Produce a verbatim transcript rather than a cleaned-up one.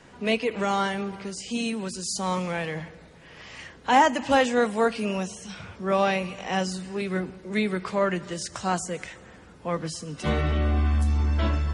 make it rhyme because he was a songwriter. I had the pleasure of working with Roy as we re- re-recorded this classic Orbison tune.